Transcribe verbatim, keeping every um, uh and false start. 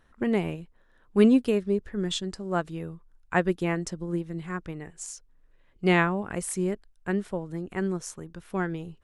Renee, when you gave me permission to love you, I began to believe in happiness. Now I see it unfolding endlessly before me.